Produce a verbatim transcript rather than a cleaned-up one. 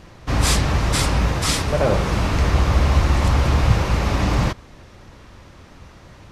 Bắt đầu.